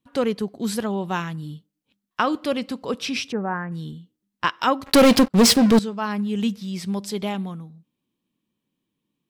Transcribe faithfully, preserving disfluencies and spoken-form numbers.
autoritu k uzdravování, autoritu k očišťování a autoritu k vysvobozování lidí z moci démonů.